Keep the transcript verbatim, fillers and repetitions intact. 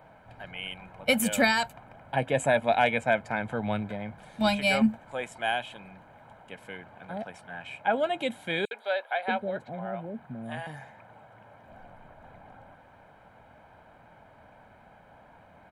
I mean, it's go. a trap. I guess I have. I guess I have time for one game. One you game. Go play Smash and get food, and then I, play Smash. I want to get food, but I have work tomorrow. I have work tomorrow. Eh.